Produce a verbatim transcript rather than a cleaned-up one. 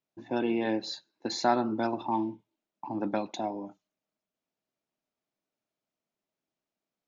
Within thirty years, the southern bell hung on the bell tower.